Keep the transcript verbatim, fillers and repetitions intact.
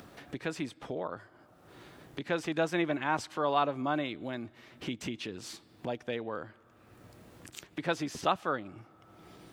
Because he's poor. Because he doesn't even ask for a lot of money when he teaches like they were. Because he's suffering.